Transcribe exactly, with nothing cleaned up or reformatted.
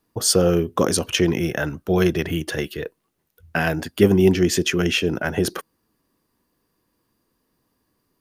also got his opportunity, and boy, did he take it. And given the injury situation and his